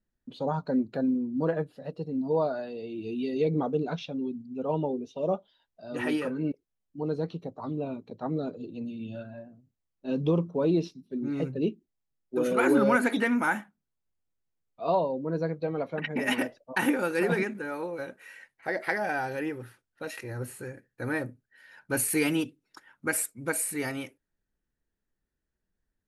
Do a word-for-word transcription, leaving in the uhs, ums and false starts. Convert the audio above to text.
بصراحة كان كان مرعب في حتة إن هو ي- ي- يجمع بين الأكشن والدراما والإثارة. آه، دي حقيقة. وكمان منى زكي كانت عاملة كانت عاملة يعني آه، دور كويس في الحتة امم. دي. و, انت مش ملاحظ ان و... منى زكي دايما معاه؟ آه منى زكي بتعمل أفلام حلوة معاه بصراحة. ايوه غريبة جدا هو. حاجة حاجة غريبة فشخ يعني، بس تمام. بس يعني بس بس يعني